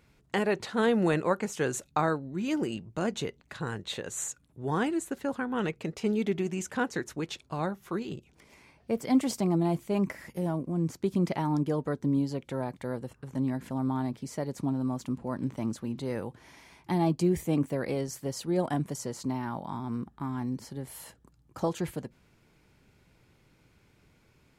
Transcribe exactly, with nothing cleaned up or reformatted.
At a time when orchestras are really budget conscious, why does the Philharmonic continue to do these concerts, which are free? It's interesting. I mean, I think, you know, when speaking to Alan Gilbert, the music director of the, of the New York Philharmonic, he said it's one of the most important things we do. And I do think there is this real emphasis now um, on sort of culture for the